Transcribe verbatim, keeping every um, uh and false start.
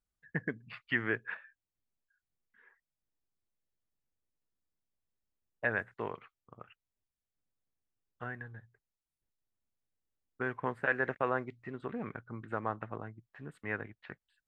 gibi. Evet, doğru. Doğru. Aynen öyle. Böyle konserlere falan gittiğiniz oluyor mu? Yakın bir zamanda falan gittiniz mi ya da gidecek misiniz?